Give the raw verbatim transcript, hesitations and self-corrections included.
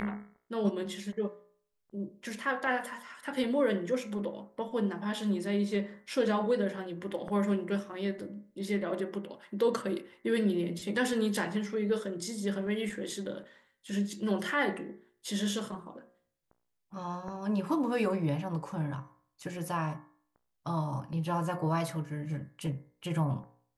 那我们其实就，嗯，就是他，大家他他他可以默认你就是不懂，包括哪怕是你在一些社交规则上你不懂，或者说你对行业的一些了解不懂，你都可以，因为你年轻，但是你展现出一个很积极、很愿意学习的，就是那种态度，其实是很好的。哦，你会不会有语言上的困扰？就是在，哦，你知道，在国外求职这这这种